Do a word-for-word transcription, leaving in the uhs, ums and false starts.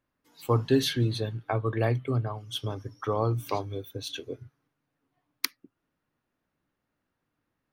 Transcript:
For this reason, I would like to announce my withdrawal from your festival.